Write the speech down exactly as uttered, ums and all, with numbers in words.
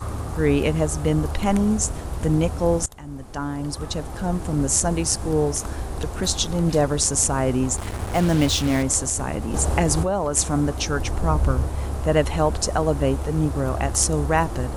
Three, it has been the pennies, the nickels, and the dimes which have come from the Sunday schools, the Christian Endeavor societies, and the missionary societies, as well as from the church proper, that have helped to elevate the Negro at so rapid